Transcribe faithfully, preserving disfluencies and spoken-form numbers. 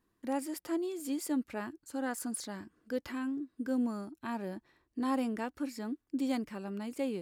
राजस्थानी जि जोमफ्रा सरासनस्रा गोथां, गोमो आरो नारें गाबफोरजों डिजाइन खालामनाय जायो।